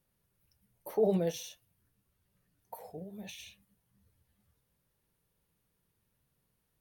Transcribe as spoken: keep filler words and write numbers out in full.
Komisch. Komisch.